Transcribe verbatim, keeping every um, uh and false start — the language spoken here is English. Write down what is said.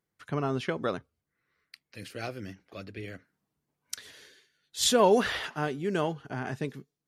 for coming on the show, brother. Thanks for having me. Glad to be here. So, uh, you know, uh, I think